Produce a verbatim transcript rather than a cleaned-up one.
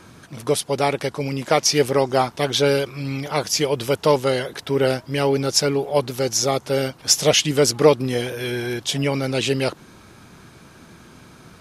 w gospodarkę, komunikację wroga, także akcje odwetowe, które miały na celu odwet za te straszliwe zbrodnie czynione na ziemiach